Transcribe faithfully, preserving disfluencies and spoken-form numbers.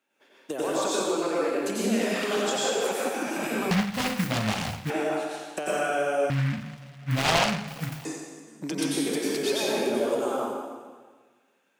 Ja, dat was zo dat ik een tien jaar nou,